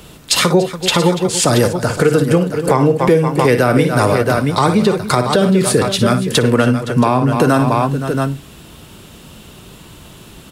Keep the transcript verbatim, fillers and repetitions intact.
차곡차곡 쌓였다. 그러던 중 광우병 회담이 나왔다. 악의적 가짜뉴스였지만 정부는 마음 떠난 마음 떠난